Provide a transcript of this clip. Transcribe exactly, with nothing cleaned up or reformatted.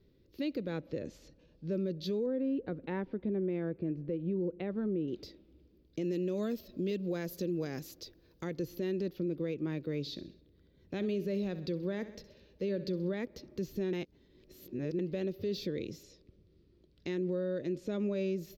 Think about this. The majority of African Americans that you will ever meet in the North, Midwest, and West are descended from the Great Migration. That means they have direct, they are direct descendants and beneficiaries, and were in some ways